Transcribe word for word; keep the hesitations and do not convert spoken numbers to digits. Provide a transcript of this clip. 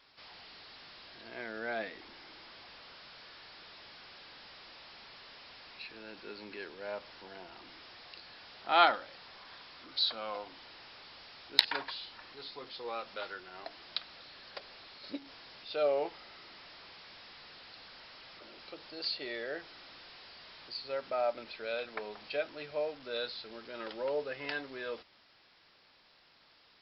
Alright. Make sure that doesn't get wrapped around. Alright. So this looks this looks a lot better now. So put this here. This is our bobbin thread. We'll gently hold this and we're going to roll the hand wheel